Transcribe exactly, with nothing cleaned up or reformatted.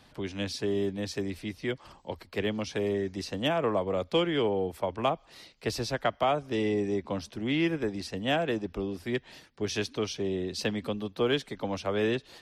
pois nese, nese edificio o que queremos é diseñar o laboratorio, o Fab Lab, que sexa capaz de, de construir, de diseñar e de producir pois estos eh, semicondutores que, como sabedes,